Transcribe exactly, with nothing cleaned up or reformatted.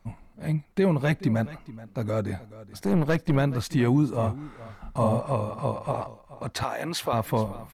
Ikke? Det er jo en rigtig mand, der gør det. Det er en rigtig mand, der stiger ud og, og, og, og, og, og tager ansvar for,